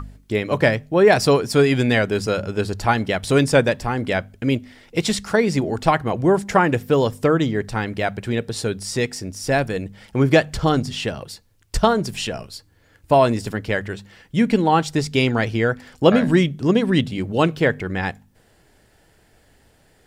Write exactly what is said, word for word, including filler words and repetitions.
game. Okay, well, yeah, so so even there, there's a there's a time gap. So inside that time gap, I mean, it's just crazy what we're talking about. We're trying to fill a thirty-year time gap between episode six and seven, and we've got tons of shows, tons of shows following these different characters. You can launch this game right here. Let All me right. read. Let me read to you one character, Matt.